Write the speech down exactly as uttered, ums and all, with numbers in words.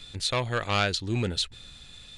and saw her eyes luminous